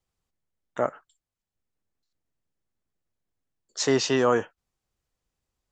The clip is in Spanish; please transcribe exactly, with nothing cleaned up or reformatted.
Claro. Sí, sí, obvio.